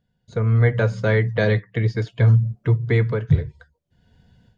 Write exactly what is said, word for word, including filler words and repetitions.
submit a site directory system to pay per click.